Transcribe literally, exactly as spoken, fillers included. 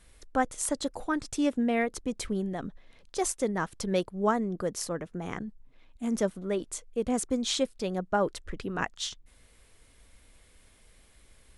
but such a quantity of merit between them, just enough to make one good sort of man. And of late it has been shifting about pretty much.